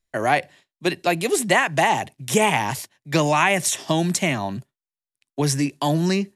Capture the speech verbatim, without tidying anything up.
all right? But, like, it was that bad. Gath, Goliath's hometown, was the only